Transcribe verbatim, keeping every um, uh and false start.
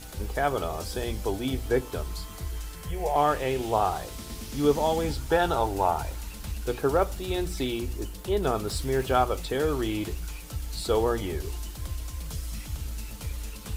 and Kavanaugh saying believe victims. You are a lie. You have always been a lie. The corrupt D N C is in on the smear job of Tara Reade. So are you.